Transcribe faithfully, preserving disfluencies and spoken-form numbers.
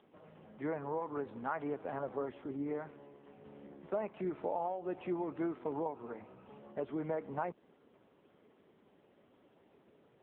during Rotary's ninetieth anniversary year. Thank you for all that you will do for Rotary as we make ninety